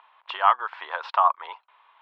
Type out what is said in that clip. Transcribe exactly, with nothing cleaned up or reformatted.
Geography has taught me.